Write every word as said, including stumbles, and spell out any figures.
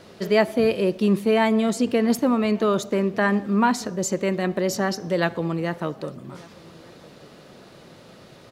Desde hace eh, quince años y que en este momento ostentan más de setenta empresas de la comunidad autónoma.